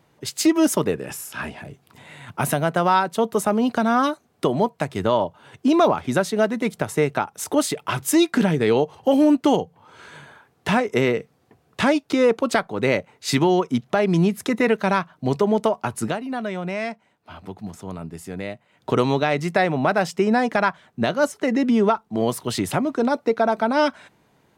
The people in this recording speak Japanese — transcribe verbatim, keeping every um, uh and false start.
七分袖です。はいはい。朝方はちょっと寒いかなと思ったけど、今は日差しが出てきたせいか少し暑いくらいだよ。あ、本当。たい、えー体型ポチャコで脂肪をいっぱい身につけてるからもともと暑がりなのよね。まあ僕もそうなんですよね。衣替え自体もまだしていないから長袖デビューはもう少し寒くなってからかな。